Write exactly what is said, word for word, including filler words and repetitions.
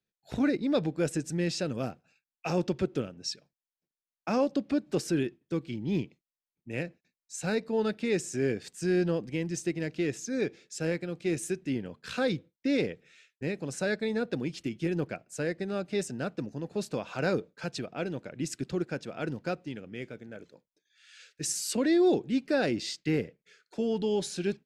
これ今僕が説明したのはアウトプットなんですよ。アウトプットするときにね、最高のケース、普通の現実的なケース、最悪のケースっていうのを書いて、ね、この最悪になっても生きていけるのか、最悪のケースになってもこのコストは払う価値はあるのか、リスク取る価値はあるのかっていうのが明確になると。でそれを理解して行動するっ